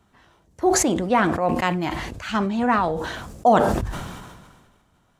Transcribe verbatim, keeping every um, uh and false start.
ทุกสิ่งทุกอย่างรวมกันเนี่ยทำให้เราอด